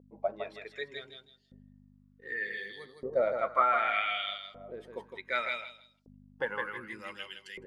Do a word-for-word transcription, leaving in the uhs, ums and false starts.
compañías que tengan. Eh, bueno, cada etapa es complicada, pero indudablemente